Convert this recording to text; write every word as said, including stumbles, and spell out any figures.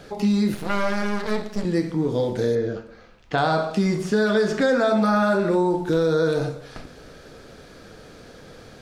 Petit frère, petit lait courant terre, ta petite sœur, est-ce qu'elle a mal au cœur?